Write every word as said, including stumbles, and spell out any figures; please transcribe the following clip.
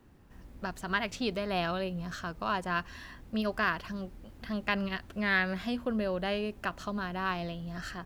แบบสามารถแอคทีฟได้แล้วอะไรอย่างเงี้ยค่ะก็อาจจะมีโอกาสทางทางการงานให้คุณเบลได้กลับเข้ามาได้อะไรอย่างเงี้ยค่ะ